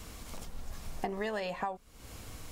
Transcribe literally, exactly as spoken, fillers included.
and really how